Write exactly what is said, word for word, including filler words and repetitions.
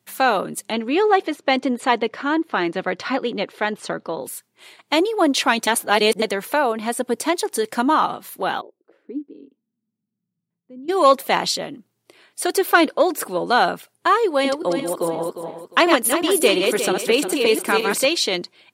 phones, and real life is spent inside the confines of our tightly knit friend circles. Anyone trying to slide in their phone has the potential to come off, well, creepy. The new old-fashioned. So to find old-school love, I went old school. I went speed dating for some face-to-face conversation